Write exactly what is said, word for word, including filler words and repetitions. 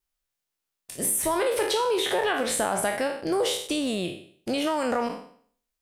oamenii făceau mișcări la vârsta asta, că nu știi, nici nu în România